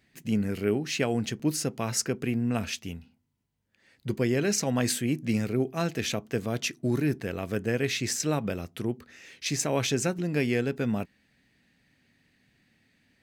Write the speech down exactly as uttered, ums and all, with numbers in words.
din râu și au început să pască prin mlaștini. După ele s-au mai suit din râu alte șapte vaci urâte la vedere și slabe la trup și s-au așezat lângă ele pe mare.